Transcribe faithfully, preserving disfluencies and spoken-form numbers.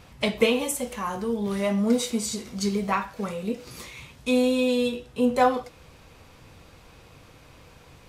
é bem ressecado, o loiro é muito difícil de, de lidar com ele. E então